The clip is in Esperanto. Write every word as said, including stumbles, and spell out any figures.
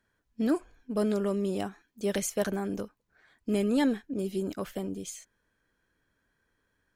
Nu, bonulo mia, diris Fernando, neniam mi vin ofendis.